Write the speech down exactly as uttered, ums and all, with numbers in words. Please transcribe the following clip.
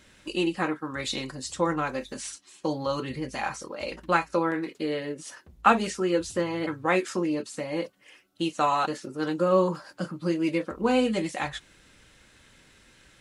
any kind of promotion because Toranaga just floated his ass away. Blackthorn is obviously upset and rightfully upset. He thought this was gonna go a completely different way than it's actually